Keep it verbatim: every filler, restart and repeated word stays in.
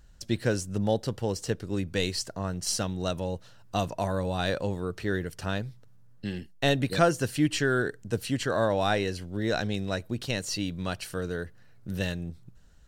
It's because the multiple is typically based on some level of R O I over a period of time. Mm. And because yeah. the future the future R O I is real, I mean, like, we can't see much further than